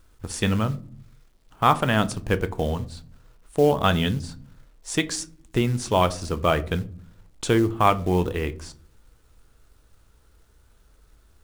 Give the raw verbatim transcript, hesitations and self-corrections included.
of cinnamon, half an ounce of peppercorns, four onions, six thin slices of bacon, two hard-boiled eggs.